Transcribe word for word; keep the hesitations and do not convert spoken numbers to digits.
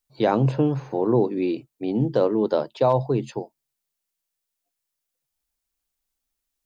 阳春福路与明德路的交汇处。